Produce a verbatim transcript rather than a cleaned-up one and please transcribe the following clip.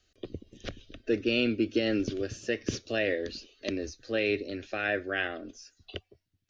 The game begins with six players and is played in five rounds.